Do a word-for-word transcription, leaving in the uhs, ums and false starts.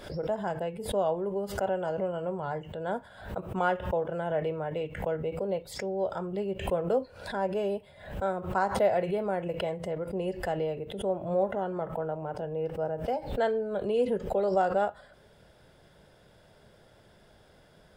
ಬಿಟ್ಟ ಹಾಗಾಗಿ ಸೊ ಅವಳಿಗೋಸ್ಕರನಾದರೂ ನಾನು ಮಾಲ್ಟನ್ನ ಮಾಲ್ಟ್ ಪೌಡ್ರನ್ನ ರೆಡಿ ಮಾಡಿ ಇಟ್ಕೊಳ್ಬೇಕು. ನೆಕ್ಸ್ಟು ಅಂಬ್ಲಿಗೆ ಇಟ್ಕೊಂಡು ಹಾಗೆ ಪಾತ್ರೆ ಅಡುಗೆ ಮಾಡಲಿಕ್ಕೆ ಅಂತ ಹೇಳ್ಬಿಟ್ಟು ನೀರು ಖಾಲಿಯಾಗಿತ್ತು. ಸೊ ಮೋಟ್ರ್ ಆನ್ ಮಾಡ್ಕೊಂಡಾಗ ಮಾತ್ರ ನೀರು ಬರುತ್ತೆ. ನಾನು ನೀರು ಇಟ್ಕೊಳ್ಳುವಾಗ